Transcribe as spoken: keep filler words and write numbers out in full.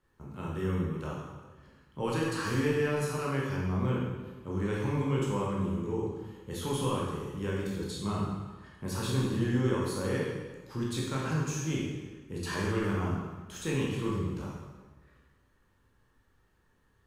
아, 내용입니다. 어제 자유에 대한 사람의 갈망을 우리가 현금을 좋아하는 이유로 소소하게 이야기 드렸지만, 사실은 인류 역사의 굵직한 한 축이 자유를 향한 투쟁의 기록입니다.